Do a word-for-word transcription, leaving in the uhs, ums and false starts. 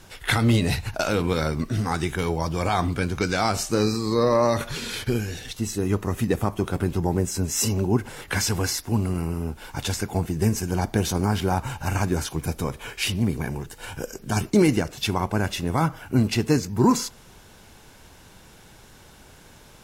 Ca mine, adică o adoram, pentru că de astăzi... Știți, eu profit de faptul că pentru moment sunt singur ca să vă spun această confidență de la personaj la radioascultători și nimic mai mult. Dar imediat ce va apărea cineva, încetez brusc